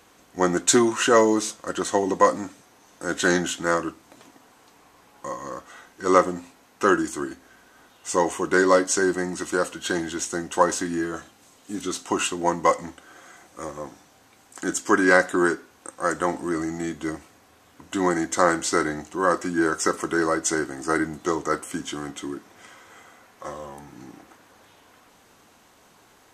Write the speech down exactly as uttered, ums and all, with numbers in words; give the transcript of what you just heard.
when the two shows, I just hold the button and it changed now to uh, eleven thirty-three. So for daylight savings, if you have to change this thing twice a year, you just push the one button. Um, it's pretty accurate. I don't really need to do any time setting throughout the year except for daylight savings. I didn't build that feature into it. Um,